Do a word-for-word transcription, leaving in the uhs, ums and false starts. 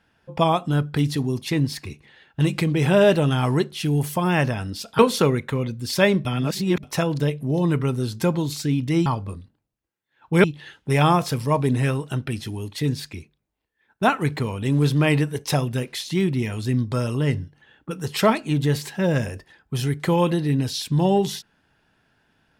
partner Peter Wilczynski, and it can be heard on our Ritual Fire Dance. I also recorded the same band on the Teldec Warner Brothers double C D album. We The Art of Robin Hill and Peter Wilczynski. That recording was made at the Teldec Studios in Berlin, but the track you just heard was recorded in a small